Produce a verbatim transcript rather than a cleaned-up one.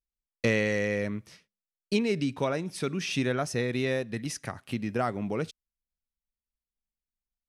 E in edicola iniziò ad uscire la serie degli scacchi di Dragon Ball